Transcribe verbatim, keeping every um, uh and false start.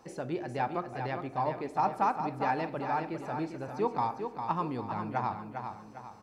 सभी अध्यापक अध्यापिकाओं के साथ साथ विद्यालय परिवार के सभी सदस्यों का अहम योगदान रहा।